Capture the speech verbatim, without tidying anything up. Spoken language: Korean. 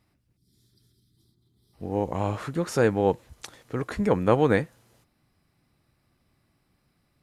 뭐, 아, 흑역사에 뭐 별로 큰 게 없나 보네.